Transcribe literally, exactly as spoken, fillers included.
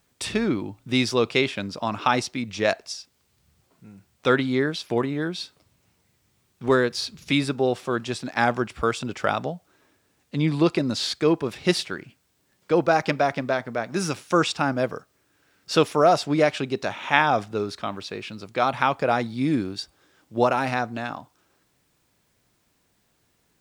to these locations on high-speed jets. thirty years, forty years, where it's feasible for just an average person to travel. And you look in the scope of history, go back and back and back and back. This is the first time ever. So for us, we actually get to have those conversations of, God, how could I use what I have now?